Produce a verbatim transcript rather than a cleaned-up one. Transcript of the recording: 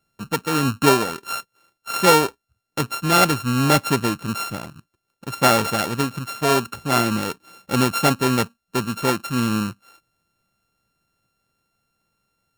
but they're indoors. So it's not as much of a concern as far as that. With a controlled climate, and it's something that the Detroit team